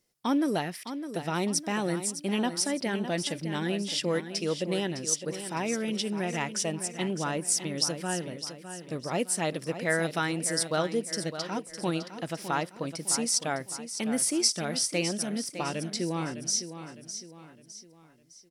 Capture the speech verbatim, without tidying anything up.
On the left, on the, left, the vines on the balance vines in an upside-down bunch of nine bunch short nine teal short bananas teal with bananas fire engine red accents and, and wide smears of violet. The right side of the pair of vines is welded to the top point of a five-pointed sea star, and the sea star stands on its bottom two arms.